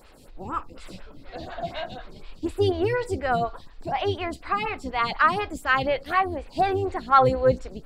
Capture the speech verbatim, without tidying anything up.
want. You see, years ago, eight years prior to that, I had decided I was heading to Hollywood to be